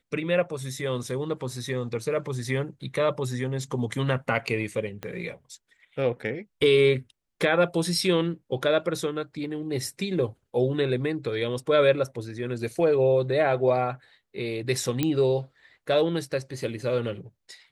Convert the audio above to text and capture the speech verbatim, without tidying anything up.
primera posición, segunda posición, tercera posición, y cada posición es como que un ataque diferente, digamos. Ok. Eh, cada posición o cada persona tiene un estilo o un elemento, digamos, puede haber las posiciones de fuego, de agua, eh, de sonido, cada uno está especializado en algo.